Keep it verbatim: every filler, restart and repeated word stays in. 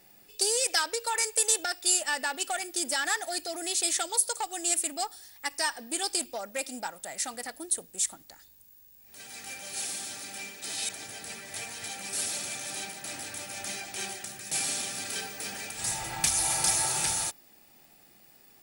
কি দাবি করেন তিনি বা কি দাবি করেন কি জানান ওই তরুণী, সেই সমস্ত খবর নিয়ে ফিরবো একটা বিরতির পর ব্রেকিং বারোটায়। সঙ্গে থাকুন চব্বিশ ঘন্টা।